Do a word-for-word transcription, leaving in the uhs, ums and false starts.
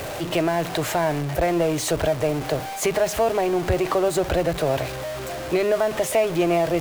Kemal Tufan prende il sopravvento, si trasforma in un pericoloso predatore. Nel novantasei viene arrestato